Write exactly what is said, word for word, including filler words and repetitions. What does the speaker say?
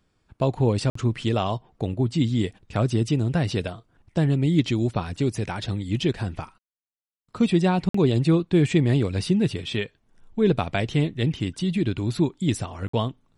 包括消除疲劳、巩固记忆、调节机能代谢等，但人们一直无法就此达成一致看法。科学家通过研究对睡眠有了新的解释，为了把白天人体积聚的毒素一扫而光，